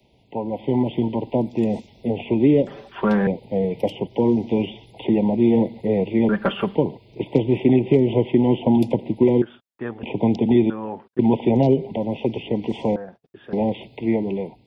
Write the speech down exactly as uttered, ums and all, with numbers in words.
población más importante en su día fue eh, Casopol, entonces se llamaría eh, Río de Casopol. Estas definiciones al final son muy particulares, tienen mucho contenido emocional. Para nosotros siempre fue ese Río de Leo.